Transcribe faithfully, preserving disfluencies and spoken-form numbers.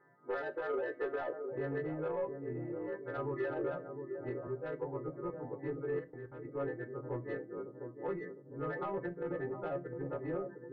Buenas tardes, ¿qué tal? Bienvenido, eh, esperamos Viagra, disfrutar con vosotros como siempre habitual en estos conciertos. Oye, lo dejamos entrever en esta presentación